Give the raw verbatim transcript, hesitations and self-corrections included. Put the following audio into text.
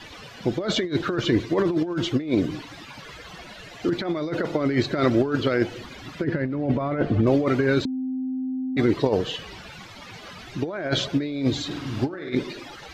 Well, blessing and cursing, what do the words mean? Every time I look up on these kind of words, I think I know about it, know what it is, even close. Blessed means great